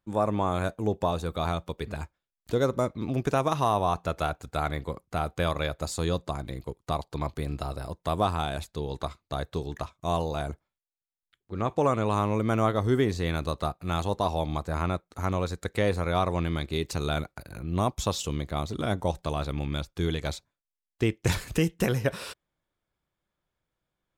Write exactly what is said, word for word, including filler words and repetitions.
varmaan lupaus, joka on helppo pitää. Mun pitää vähän avaa tätä, että tämä niinku, teoria tässä on jotain niinku, tarttumapintaa ja ottaa vähän edes tuulta tai tulta alleen. Kun Napoleonillahan oli mennyt aika hyvin siinä tota, nämä sotahommat ja hänet, hän oli sitten keisari arvonimenkin itselleen napsassu, mikä on silleen kohtalaisen mun mielestä tyylikäs titteli. titteli.